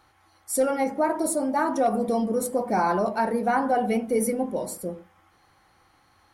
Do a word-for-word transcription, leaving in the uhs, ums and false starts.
Solo nel quarto sondaggio ha avuto un brusco calo, arrivando al ventesimo posto.